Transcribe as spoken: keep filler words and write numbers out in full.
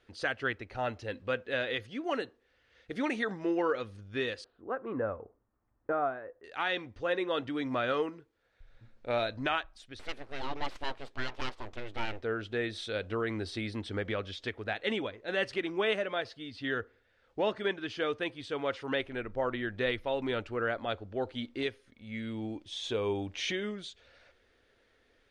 and saturate the content. But uh, if you want to, if you want to hear more of this, let me know. Uh, I'm planning on doing my own, uh, not specifically Almost Focused podcast on Tuesday and Thursdays uh, during the season, so maybe I'll just stick with that. Anyway, and that's getting way ahead of my skis here. Welcome into the show. Thank you so much for making it a part of your day. Follow me on Twitter at Michael Borky if you so choose.